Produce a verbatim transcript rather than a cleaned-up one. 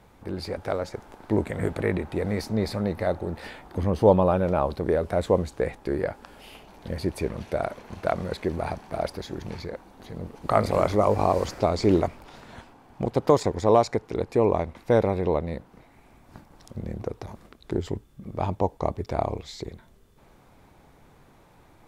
tällaiset plug-in hybridit, ja niissä, niissä on ikään kuin, kun se on suomalainen auto vielä, tai Suomessa tehty, ja, ja sitten siinä on tämä, tämä myöskin vähän päästöisyys, niin se, siinä kansalaisrauhaa ostaa sillä. Mutta tuossa kun sä laskettelet jollain Ferrarilla, niin, niin tota, kyllä sulla vähän pokkaa pitää olla siinä.